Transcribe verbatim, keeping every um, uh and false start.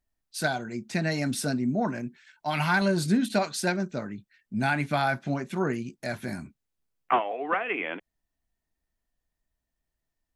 Saturday, ten a.m. Sunday morning on Highlands News Talk seven thirty, ninety-five point three F M. All righty. And